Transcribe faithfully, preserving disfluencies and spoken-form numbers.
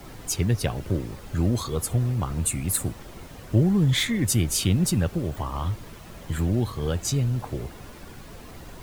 前的脚步如何匆忙局促，无论世界前进的步伐如何艰苦。